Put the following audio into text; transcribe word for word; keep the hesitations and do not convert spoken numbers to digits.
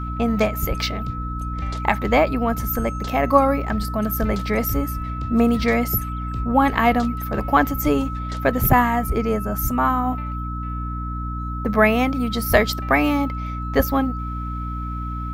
in that section. After that, you want to select the category. I'm just going to select dresses, mini dress, one item. For the quantity, for the size, it is a small. The brand, you just search the brand. This one